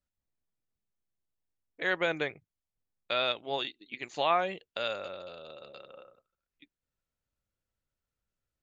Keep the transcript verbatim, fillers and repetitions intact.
Airbending. Uh, well, y- you can fly. Uh,